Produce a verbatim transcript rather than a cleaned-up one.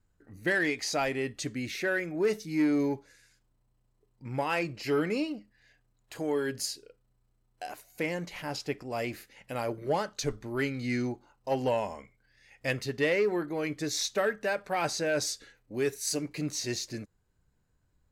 very excited to be sharing with you my journey towards a fantastic life, and I want to bring you along. And today we're going to start that process with some consistency.